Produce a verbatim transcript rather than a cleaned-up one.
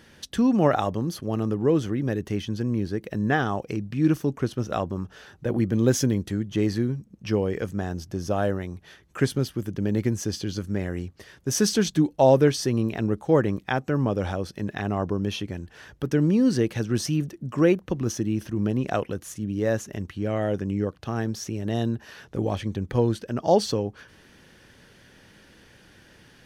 Two more albums, one on the Rosary, Meditations and Music, and now a beautiful Christmas album that we've been listening to, Jesu, Joy of Man's Desiring, Christmas with the Dominican Sisters of Mary. The sisters do all their singing and recording at their mother house in Ann Arbor, Michigan, but their music has received great publicity through many outlets, C B S, N P R, The New York Times, C N N, The Washington Post, and also